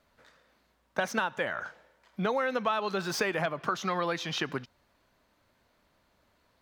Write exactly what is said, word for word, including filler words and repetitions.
That's not there. Nowhere in the Bible does it say to have a personal relationship with Jesus.